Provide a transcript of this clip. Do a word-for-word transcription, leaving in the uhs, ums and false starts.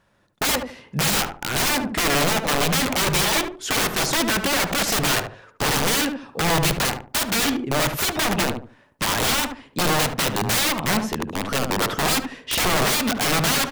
Déjà, rien que le modèle audio sur la façon d'être la procédure. Pour elle, on n'est pas habile, mais faubourdon. Par ailleurs, il n'y a pas de beurre, hein, c'est le contraire de votre homme, chez l'homme à la barre